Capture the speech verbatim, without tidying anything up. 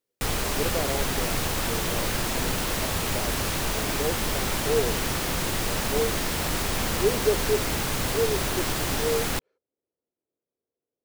What about also gold? Gold is a really